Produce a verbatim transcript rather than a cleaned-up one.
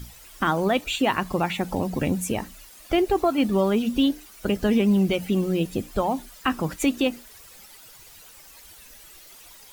a lepšia ako vaša konkurencia. Tento bod je dôležitý, pretože ním definujete to, ako chcete